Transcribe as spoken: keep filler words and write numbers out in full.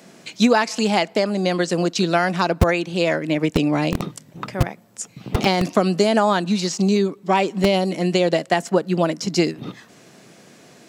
You actually had family members in which you learned how to braid hair and everything, right? Correct. And from then on, you just knew right then and there that that's what you wanted to do.